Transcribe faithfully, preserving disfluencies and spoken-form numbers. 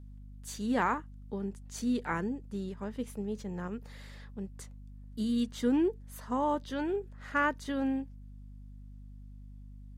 Chia und Ji-an die häufigsten Mädchennamen. Und Ijun, Seo-jun, Ha-jun,